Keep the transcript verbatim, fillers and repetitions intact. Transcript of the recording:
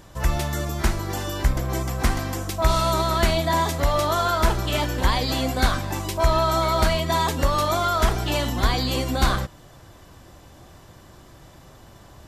Ой, на горке калина, ой, на горке малина.